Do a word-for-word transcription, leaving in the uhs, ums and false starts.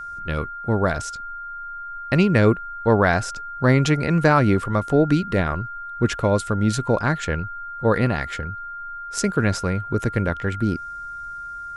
note, or rest. Any note or rest ranging in value from a full beat down, which calls for musical action or inaction, synchronously with the conductor's beat.